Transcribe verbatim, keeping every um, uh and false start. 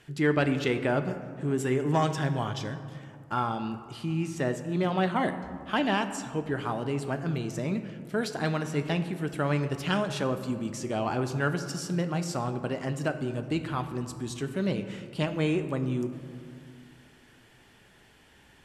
Dear buddy Jacob, who is a longtime watcher, um, he says, email my heart. Hi, Mats. Hope your holidays went amazing. First, I want to say thank you for throwing the talent show a few weeks ago. I was nervous to submit my song, but it ended up being a big confidence booster for me. Can't wait when you...